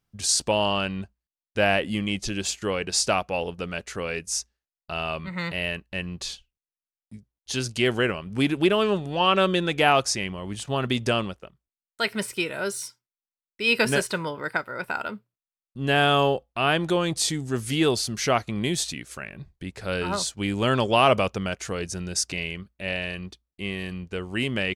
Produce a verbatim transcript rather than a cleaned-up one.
spawn that you need to destroy to stop all of the Metroids, um, mm-hmm. and and just get rid of them. We we don't even want them in the galaxy anymore. We just want to be done with them. Like mosquitoes, the ecosystem now, will recover without them. Now I'm going to reveal some shocking news to you, Fran, because oh. we learn a lot about the Metroids in this game, and in the remake,